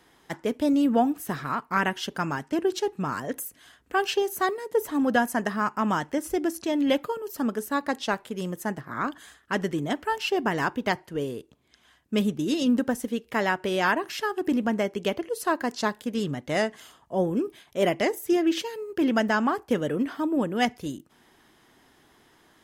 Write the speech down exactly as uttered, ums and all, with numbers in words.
අමාත්‍ය පෙනී වොං සහ ආරක්ෂක අමාත්‍ය රිචඩ් මාල්ස් ප්‍රංශයේ සන්නද්ධ සමුදා සඳහා අමාත්‍ය සෙබස්ටියන් ලෙකෝනු සමග සාකච්ඡා කිරීම සඳහා අද දින ප්‍රංශය බලා පිටත් වේ. මෙහිදී ඉන්දු පැසිෆික් කලාපයේ ආරක්ෂාව පිළිබඳ ඇති ගැටලු සාකච්ඡා කිරීමට ඔවුන් එරට සිය විෂයන් පිළිබඳ අමාත්‍යවරුන් හමුවනු ඇති.